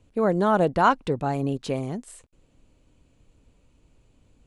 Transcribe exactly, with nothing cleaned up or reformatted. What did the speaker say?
You are not a doctor by any chance?